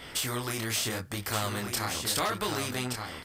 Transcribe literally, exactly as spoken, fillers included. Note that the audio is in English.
Pure leadership, become entitled. Start believing